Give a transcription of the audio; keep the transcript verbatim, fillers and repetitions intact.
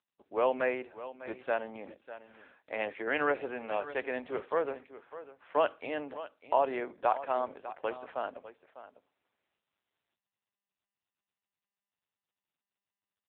well-made, good-sounding unit. And if you're interested in uh, checking into it further, front end audio dot com is the place to find them.